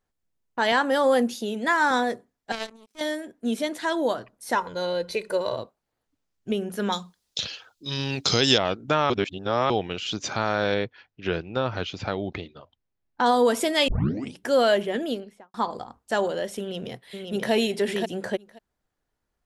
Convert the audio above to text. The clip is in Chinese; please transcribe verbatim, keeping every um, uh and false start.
好呀，没有问题。那呃，你先你先猜我想的这个名字吗？嗯，可以啊。那我的题呢？我们是猜人呢，还是猜物品呢？呃，我现在有一个人名想好了，在我的心里面，你可以就是已经可以。